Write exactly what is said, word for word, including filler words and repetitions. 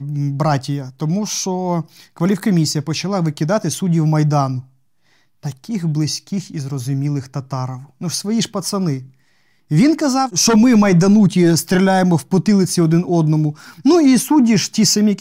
братія, тому що кваліфкомісія почала викидати суддів Майдану. Таких близьких і зрозумілих татарів. Ну ж свої ж пацани. Він казав, що ми, майдануті, стріляємо в потилиці один одному. Ну і судді ж ті самі